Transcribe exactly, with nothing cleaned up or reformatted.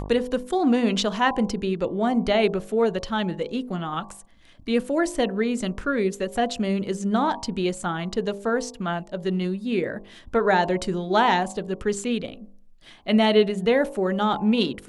But if the full moon shall happen to be but one day before the time of the equinox, the aforesaid reason proves that such moon is not to be assigned to the first month of the new year, but rather to the last of the preceding, and that it is therefore not meet